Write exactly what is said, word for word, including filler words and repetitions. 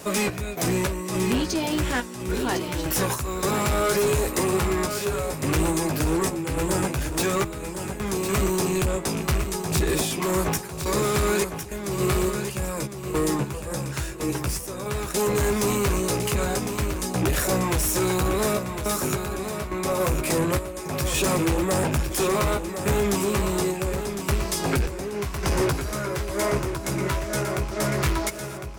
دی جی خالد چشمات کاری میگم ساخی نمیکن میخوام ساخم با کنار تو شب من تو بمیرم